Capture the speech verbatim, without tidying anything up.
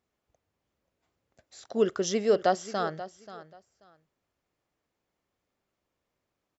сколько живет асан